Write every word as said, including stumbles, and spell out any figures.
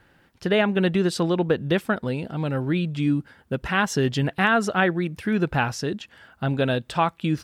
Today I'm going to do this a little bit differently. I'm going to read you the passage, and as I read through the passage, I'm going to talk you